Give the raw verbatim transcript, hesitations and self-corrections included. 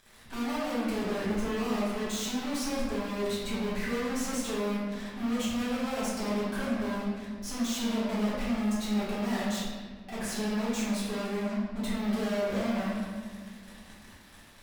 Another is a love which she herself believed to be purely sisterly, and which nevertheless Dolly could win, since she had been at pains to make a match, ex-notrums for you, between Gale and Anna.